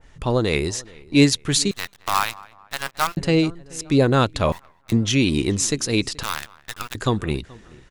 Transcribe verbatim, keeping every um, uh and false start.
Polonaise is preceded by an andante spianato in G in six eight time and accompanied